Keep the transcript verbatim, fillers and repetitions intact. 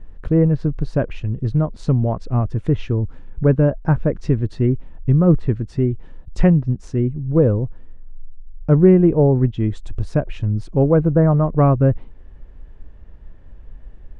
Clearness of perception is not somewhat artificial, whether affectivity, emotivity, tendency, will, are really all reduced to perceptions, or whether they are not rather